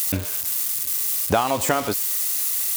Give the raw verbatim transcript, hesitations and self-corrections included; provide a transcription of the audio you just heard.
Donald Trump is